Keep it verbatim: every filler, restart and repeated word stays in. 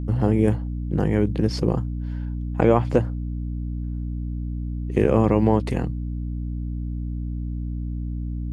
حاجة من عجائب الدنيا السبعة. حاجة واحدة. الأهرامات يعني.